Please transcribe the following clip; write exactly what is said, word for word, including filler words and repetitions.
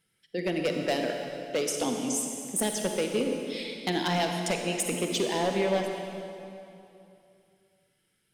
They're going to get better based on these, because that's what they do. And I have techniques that get you out of your left